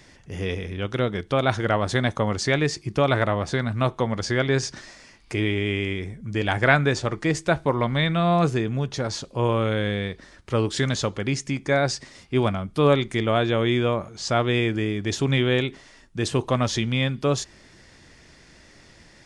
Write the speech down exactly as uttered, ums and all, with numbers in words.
Eh, yo creo que todas las grabaciones comerciales y todas las grabaciones no comerciales que de las grandes orquestas, por lo menos, de muchas eh, producciones operísticas, y bueno, todo el que lo haya oído sabe de, de su nivel, de sus conocimientos.